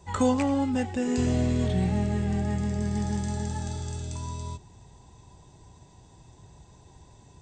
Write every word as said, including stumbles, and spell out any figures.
come bere.